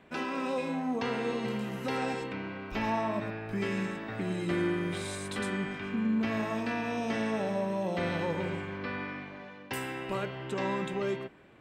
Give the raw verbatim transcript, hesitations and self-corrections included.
But don't wake